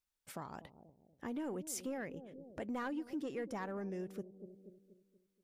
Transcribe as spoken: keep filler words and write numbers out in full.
fraud. I know, it's scary, but now you can get your data removed with